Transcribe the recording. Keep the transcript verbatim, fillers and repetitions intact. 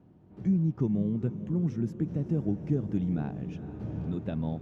Unique au monde, plonge le spectateur au cœur de l'image, notamment